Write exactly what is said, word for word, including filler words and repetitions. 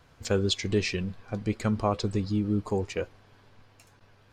feathers tradition had become part of the Yiwu culture.